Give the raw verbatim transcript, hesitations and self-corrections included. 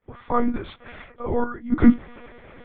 find this, or you can